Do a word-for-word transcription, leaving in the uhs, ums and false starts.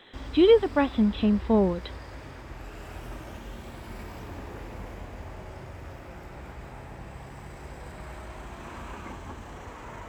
Judy Le Breton came forward.